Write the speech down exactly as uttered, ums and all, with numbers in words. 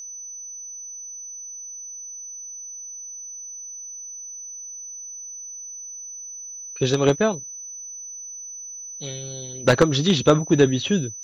Que j'aimerais perdre? Hum, bah comme j'ai dit, j'ai pas beaucoup d'habitude.